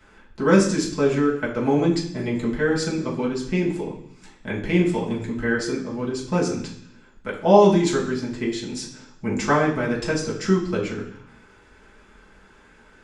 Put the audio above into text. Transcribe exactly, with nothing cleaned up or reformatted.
The rest is pleasure at the moment and in comparison of what is painful, and painful in comparison of what is pleasant. But all these representations, when tried by the test of true pleasure,